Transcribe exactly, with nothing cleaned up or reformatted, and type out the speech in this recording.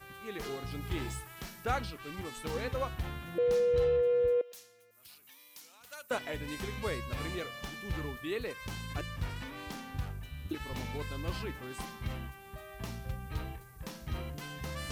или Origin Case. Также, помимо всего этого, да, это не кликбейт. Например, ютуберу Вели или промокод на ножи, то есть